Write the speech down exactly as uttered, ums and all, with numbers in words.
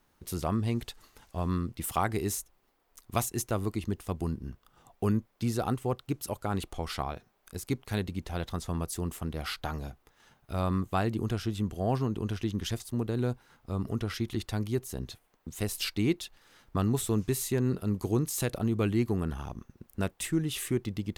zusammenhängt. Ähm, die Frage ist, was ist da wirklich mit verbunden? Und diese Antwort gibt es auch gar nicht pauschal. Es gibt keine digitale Transformation von der Stange, ähm, weil die unterschiedlichen Branchen und die unterschiedlichen Geschäftsmodelle ähm, unterschiedlich tangiert sind. Fest steht, man muss so ein bisschen ein Grundset an Überlegungen haben. Natürlich führt die Digitalisierung